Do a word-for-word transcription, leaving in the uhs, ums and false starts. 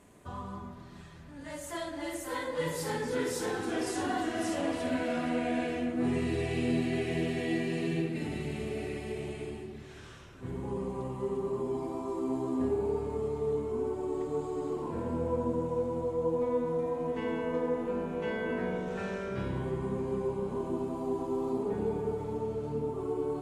Listen, listen, listen, listen, listen, listen,